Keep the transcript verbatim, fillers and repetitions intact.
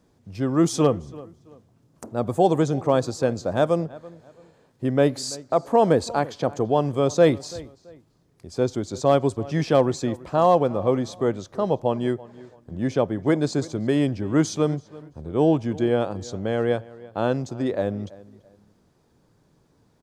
Jerusalem. Now, before the risen Christ ascends to heaven, he makes a promise. Acts chapter one, verse eight. He says to his disciples, "But you shall receive power when the Holy Spirit has come upon you, and you shall be witnesses to me in Jerusalem, and in all Judea and Samaria, and to the end